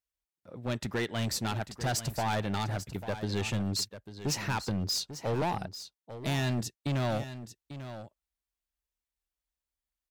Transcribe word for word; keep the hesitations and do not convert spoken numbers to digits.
went to great lengths to not have to testify, to not have to give depositions. This happens a lot. And, you know,